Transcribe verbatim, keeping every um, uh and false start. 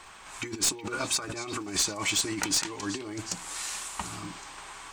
do this a little bit upside down for myself just so you can see what we're doing. Um,